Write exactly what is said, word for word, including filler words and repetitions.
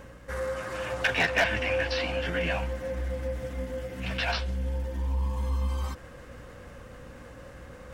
Forget everything that seems real. You just